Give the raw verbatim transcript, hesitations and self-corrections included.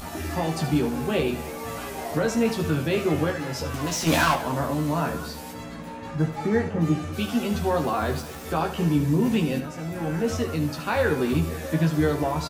call to be awake resonates with the vague awareness of missing out on our own lives. The Spirit can be speaking into our lives, God can be moving in us, and we will miss it entirely because we are lost